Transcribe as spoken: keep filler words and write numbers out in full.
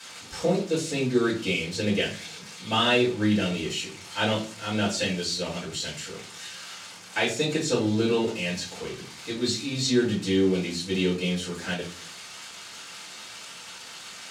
point the finger at games, and again, my read on the issue, I don't, I'm not saying this is one hundred percent true. I think it's a little antiquated. It was easier to do when these video games were kind of